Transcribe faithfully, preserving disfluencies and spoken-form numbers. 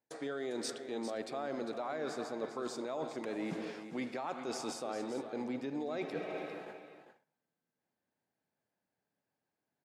experienced in my time in the diocese on the personnel committee, we got this assignment and we didn't like it.